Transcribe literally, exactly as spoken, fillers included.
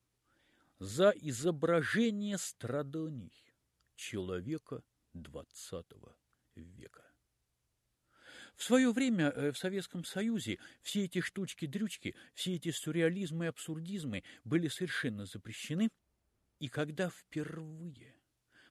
за изображение страданий человека двадцатого века. В свое время в Советском Союзе все эти штучки-дрючки, все эти сюрреализмы и абсурдизмы были совершенно запрещены, и когда впервые